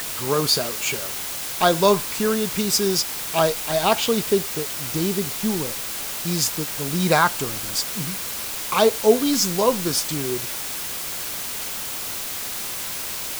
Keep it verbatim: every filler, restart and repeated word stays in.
gross out show. I love period pieces. I, I actually think that David Hewlett, he's the, the lead actor in this. Mm-hmm. I always love this dude